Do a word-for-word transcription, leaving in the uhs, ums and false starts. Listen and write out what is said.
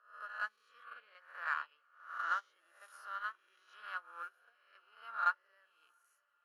Durante i circoli letterari conosce di persona Virginia Woolf e William Butler Yeats.